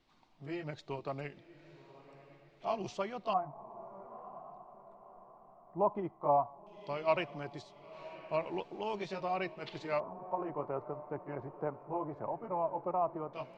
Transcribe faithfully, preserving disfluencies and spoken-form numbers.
Viimeksi tuota, niin, alussa jotain logiikkaa tai aritmeettista, loogisia tai aritmeettisia palikoita, jotka tekee sitten loogisia operaatioita.